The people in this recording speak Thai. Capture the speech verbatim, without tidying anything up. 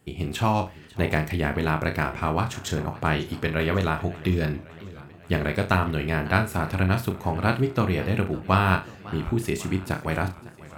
เห็นชอบในการขยายเวลาประกาศภาวะฉุกเฉินออกไปอีกเป็นระยะเวลาหกเดือนอย่างไรก็ตามหน่วยงานด้านสาธารณสุขของรัฐวิกตอเรียได้ระบุว่ามีผู้เสียชีวิตจากไวรัส